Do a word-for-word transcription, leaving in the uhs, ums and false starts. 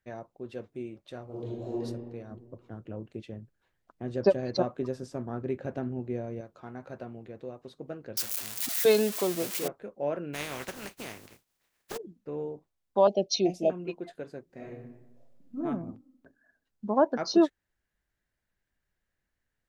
आपको जब भी चाहो ले सकते हैं आप अपना क्लाउड किचन, या जब जब चाहे तो जब आपके जैसे सामग्री खत्म हो गया या खाना खत्म हो गया तो आप उसको बंद कर सकते हैं, बिल्कुल, ताकि बिल्कुल। आपके और नए ऑर्डर नहीं आएंगे। तो बहुत अच्छी ऐसा हम उपलब्धि लोग कुछ है। कर सकते हैं। हाँ हुँ, हाँ, बहुत आप अच्छी कुछ